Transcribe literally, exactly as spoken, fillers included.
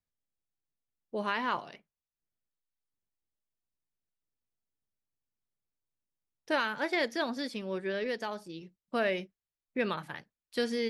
我还好诶。对啊，而且这种事情我觉得越着急会越麻烦，就是